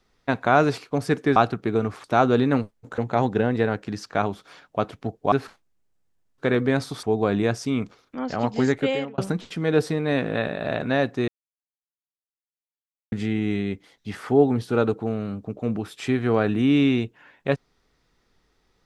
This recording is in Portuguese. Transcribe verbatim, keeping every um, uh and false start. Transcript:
Tinha casas que com certeza quatro pegando furtado ali não, era um carro grande, eram aqueles carros quatro por quatro, ficaria bem assustado fogo ali, assim, Nossa, é que uma coisa que eu tenho desespero. bastante medo, assim, né, é, né, ter de, de fogo misturado com, com combustível ali,